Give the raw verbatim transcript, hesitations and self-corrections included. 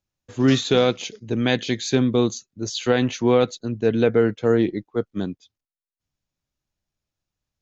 researched the magic symbols, the strange words and the laboratory equipment.